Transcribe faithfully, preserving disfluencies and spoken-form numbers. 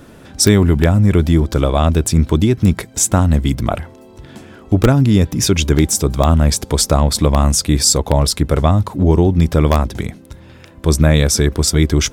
se je v Ljubljani rodil telovadec in podjetnik Stane Vidmar. V Pragi je tisoč devetsto dvanajst postal slovanski sokolski prvak v orodni telovadbi. Pozneje se je posvetil